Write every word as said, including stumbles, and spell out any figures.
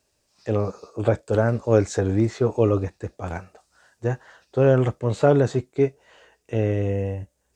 el restaurante o el servicio o lo que estés pagando, ¿ya? Tú eres el responsable, así que eh,